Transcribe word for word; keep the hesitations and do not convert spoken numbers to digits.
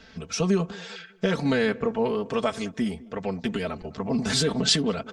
επεισόδιο. Έχουμε προπο... πρωταθλητή, προπονητή πήγα να πω, προπονητές έχουμε σίγουρα.